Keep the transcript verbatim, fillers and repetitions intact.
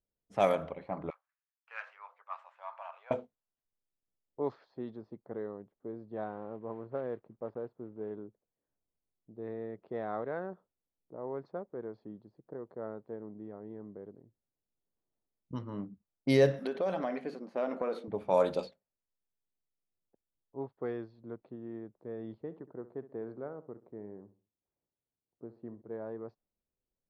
Saben, por ejemplo. ¿Qué decís vos? ¿Qué pasa? ¿Se van para arriba? Uf, sí, yo sí creo. Pues ya vamos a ver qué pasa después del, de que abra la bolsa, pero sí, yo sí creo que van a tener un día bien verde. Ujú. Y de, de todas las Magnificent Seven, ¿cuáles son tus favoritas? Uf, pues lo que te dije, yo creo que Tesla, porque pues siempre hay bastante.